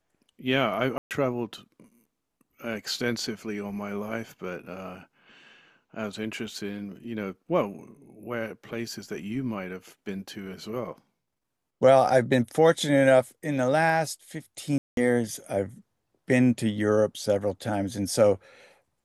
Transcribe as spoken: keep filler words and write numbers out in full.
Yeah, I, I've traveled extensively all my life, but uh, I was interested in, you know, well, where places that you might have been to as well. Well, I've been fortunate enough in the last fifteen years, I've been to Europe several times. And so